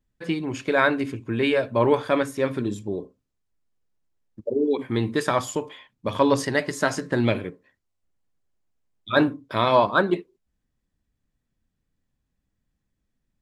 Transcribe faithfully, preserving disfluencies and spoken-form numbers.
المشكلة عندي في الكلية بروح خمس أيام في الأسبوع. بروح من تسعة الصبح بخلص هناك الساعة ستة المغرب. عند... آه عندي.